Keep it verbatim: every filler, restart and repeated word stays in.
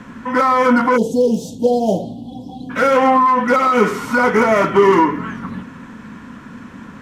O lugar onde você está é um lugar sagrado.